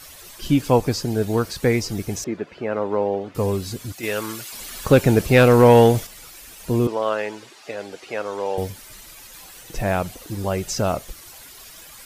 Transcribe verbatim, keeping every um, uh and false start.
key focus in the workspace, and you can see the piano roll goes dim. Click in the piano roll, blue line, and the piano roll tab lights up.